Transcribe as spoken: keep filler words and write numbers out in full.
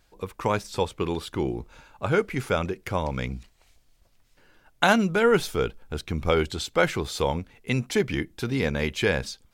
of Christ's Hospital School. I hope you found it calming. Anne Beresford has composed a special song in tribute to the N H S.